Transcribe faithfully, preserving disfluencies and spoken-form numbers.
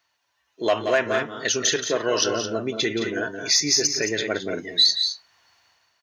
L'emblema és un cercle rosa amb la mitja lluna i sis estrelles vermelles.